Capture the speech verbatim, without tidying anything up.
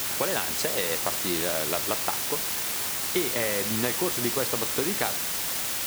con le lance e partì l'attacco, e eh, nel corso di questa battuta di carta